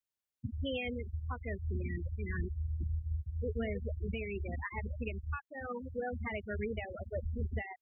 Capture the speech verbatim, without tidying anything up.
pan, taco stand, and it was very good. I had a chicken taco. Will had a burrito, of which he said